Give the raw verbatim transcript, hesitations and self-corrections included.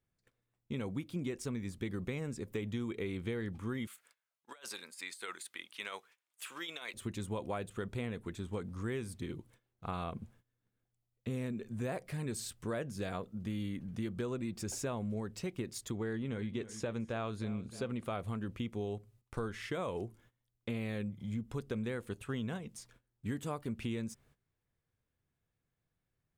you know, we can get some of these bigger bands if they do a very brief residency, so to speak, you know, three nights, which is what Widespread Panic, which is what Grizz do. Um, and that kind of spreads out the the ability to sell more tickets to where, you know, you get seven thousand, seventy-five hundred people per show and you put them there for three nights. You're talking P N C